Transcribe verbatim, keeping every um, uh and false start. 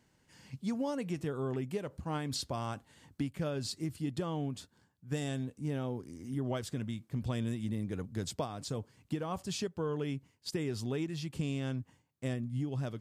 You want to get there early, get a prime spot, because if you don't, then, you know, your wife's going to be complaining that you didn't get a good spot. So get off the ship early, stay as late as you can, and you will have a